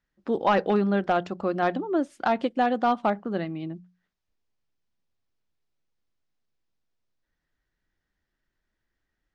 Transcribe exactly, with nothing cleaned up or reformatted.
Bu ay oyunları daha çok oynardım ama s- erkeklerde daha farklıdır eminim.